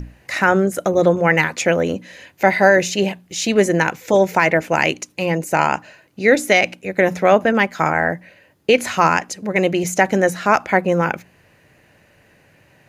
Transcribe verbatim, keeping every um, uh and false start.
comes a little more naturally. For her, she she was in that full fight or flight and saw, you're sick, you're going to throw up in my car, it's hot, we're going to be stuck in this hot parking lot.